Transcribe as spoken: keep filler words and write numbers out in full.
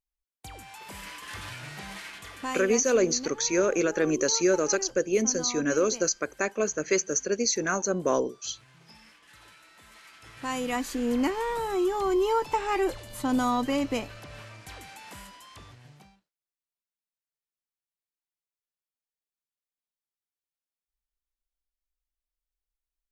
Revisa la instrucció i la tramitació dels expedients sancionadors d'espectacles de festes tradicionals amb bous. 愛らしいなあ、よう似合ったはる、そのおべべ。